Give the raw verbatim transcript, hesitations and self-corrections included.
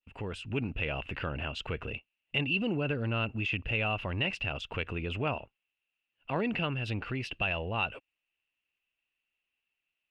of course, wouldn't pay off the current house quickly, and even whether or not we should pay off our next house quickly as well. Our income has increased by a lot